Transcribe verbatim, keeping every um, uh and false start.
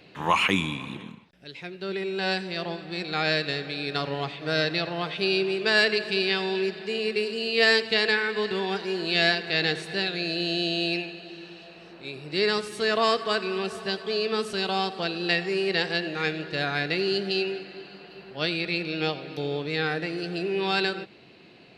رحيم. الحمد لله رب العالمين الرحمن الرحيم مالك يوم الدين إياك نعبد وإياك نستعين اهدنا الصراط المستقيم صراط الذين أنعمت عليهم غير المغضوب عليهم ولا